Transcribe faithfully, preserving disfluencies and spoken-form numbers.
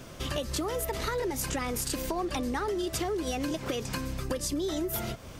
It joins the polymer strands to form a non-Newtonian liquid, which means